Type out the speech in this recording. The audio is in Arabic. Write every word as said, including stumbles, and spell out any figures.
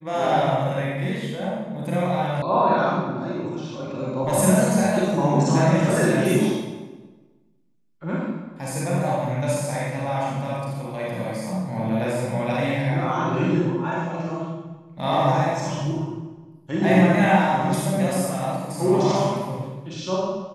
ما الجيش فاهم وتروق على. اه يا عم، ايوه خش اي تي اي بس طبعا. لازم ساعتها اكيد، ما هو تكون بص، هو مستني بس حاسبات الجيش. صح؟ ها؟ حاسبات او هندسة ساعتها بقى عشان تعرف تدخل اي تي اي صح ولا لازم ولا اي حاجة لا عادي، عادي؟ هي عارف اي تي اي، اي اه تي اي تسع عارف. شهور. هي ايوه هي. انا ما كنتش بص، ناوي اصلا ادخل هو صناعة عشان الشرط ادخل. الشرط